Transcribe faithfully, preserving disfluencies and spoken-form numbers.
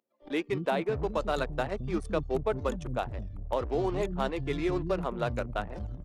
लेकिन टाइगर को पता लगता है कि उसका पोपट बन चुका है और वो उन्हें खाने के लिए उन पर हमला करता है।